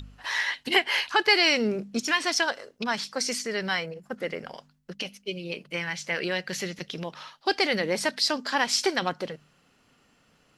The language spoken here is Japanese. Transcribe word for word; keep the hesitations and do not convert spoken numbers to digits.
で、ホテルに、一番最初、まあ、引っ越しする前に、ホテルの受付に電話して予約するときも、ホテルのレセプションからしてなまってる。